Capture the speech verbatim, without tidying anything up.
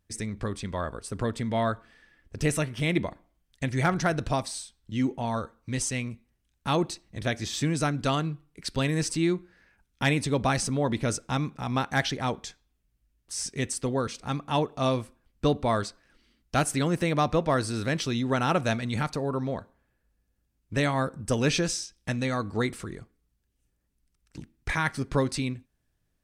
tasting protein bar ever. It's the protein bar that tastes like a candy bar. And if you haven't tried the Puffs, you are missing out. In fact, as soon as I'm done explaining this to you, I need to go buy some more because I'm I'm actually out. It's, it's the worst. I'm out of Built Bars. That's the only thing about Built Bars is eventually you run out of them and you have to order more. They are delicious and they are great for you. Packed with protein.